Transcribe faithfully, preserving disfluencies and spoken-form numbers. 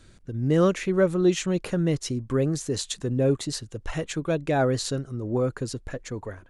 The Military Revolutionary Committee brings this to the notice of the Petrograd garrison and the workers of Petrograd.